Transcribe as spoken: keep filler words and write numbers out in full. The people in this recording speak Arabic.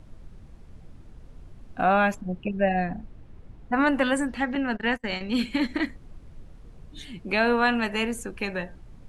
اه عشان كده. طبعا انت لازم تحب المدرسة يعني. جو بقى المدارس وكده.